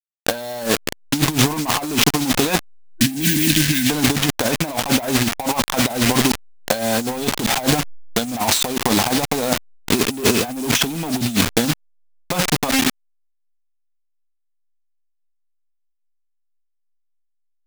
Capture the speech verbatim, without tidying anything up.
آه يجوا يزوروا المحل ويشوفوا المنتجات. من يوتيوب ينزل لنا الفيديو بتاعتنا لو حد عايز يتفرج، حد عايز برضو آه اللي هو يكتب حاجه من على السايت ولا حاجه، يعني الاوبشنين موجودين فاهم. بس ف